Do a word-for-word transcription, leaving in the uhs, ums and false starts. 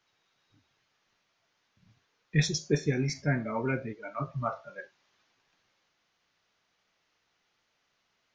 Es especialista en la obra de Ivanov y Martorell.